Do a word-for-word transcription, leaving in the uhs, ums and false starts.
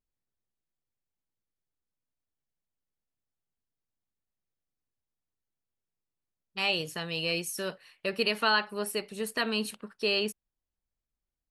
É isso, amiga. Isso eu queria falar com você justamente porque